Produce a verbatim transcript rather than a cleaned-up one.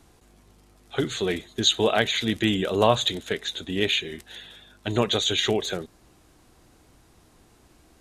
Hopefully, this will actually be a lasting fix to the issue, and not just a short-term.